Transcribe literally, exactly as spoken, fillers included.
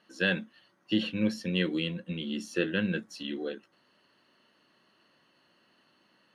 zan tiknussniwin n yisallen d teywalt.